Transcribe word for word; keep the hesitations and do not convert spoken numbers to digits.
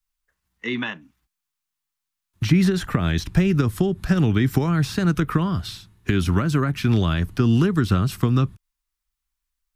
Amen. Jesus Christ paid the full penalty for our sin at the cross. His resurrection life delivers us from the